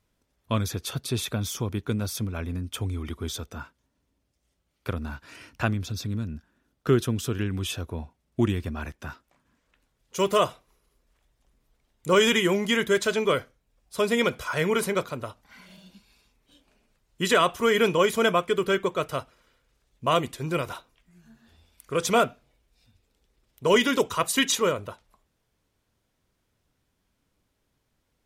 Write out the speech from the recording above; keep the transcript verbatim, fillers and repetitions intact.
어느새 첫째 시간 수업이 끝났음을 알리는 종이 울리고 있었다. 그러나 담임 선생님은 그 종소리를 무시하고 우리에게 말했다. 좋다. 너희들이 용기를 되찾은 걸 선생님은 다행으로 생각한다. 이제 앞으로의 일은 너희 손에 맡겨도 될 것 같아 마음이 든든하다. 그렇지만 너희들도 값을 치러야 한다.